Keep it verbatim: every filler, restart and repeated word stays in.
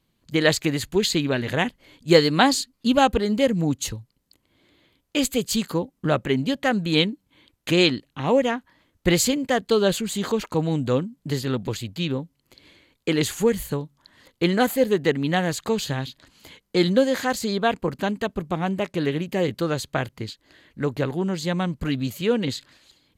de las que después se iba a alegrar y además iba a aprender mucho. Este chico lo aprendió tan bien que él ahora presenta a todos sus hijos como un don, desde lo positivo, el esfuerzo, el no hacer determinadas cosas, el no dejarse llevar por tanta propaganda que le grita de todas partes, lo que algunos llaman prohibiciones,